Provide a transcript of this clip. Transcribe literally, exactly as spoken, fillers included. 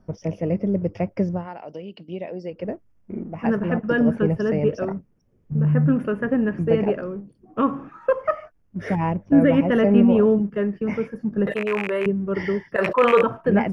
المسلسلات اللي بتركز بقى على قضية كبيرة قوي زي كده انا بحس انها بحب بقى بتضغطني المسلسلات نفسيا دي قوي. بصراحة. بحب المسلسلات النفسية دي بجد قوي. اه. مش عارفة زي بحس ثلاثين انه يوم، كان في مسلسل اسمه ثلاثين يوم باين برضو كان كله ضغط لا، نفسي.